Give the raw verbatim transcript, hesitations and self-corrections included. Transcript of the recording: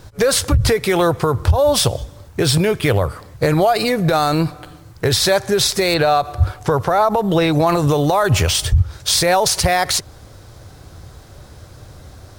This particular proposal is nuclear. And what you've done is set this state up for probably one of the largest sales tax